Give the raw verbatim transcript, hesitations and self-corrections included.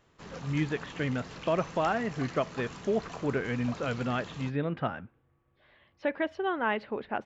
Music streamer Spotify, who dropped their fourth quarter earnings overnight New Zealand time. So Crystal and I talked about